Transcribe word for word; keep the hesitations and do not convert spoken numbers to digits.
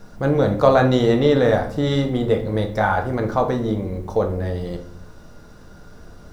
มันเหมือนกรณีนี่เลยอะที่มีเด็กอเมริกาที่มันเข้าไปยิงคนใน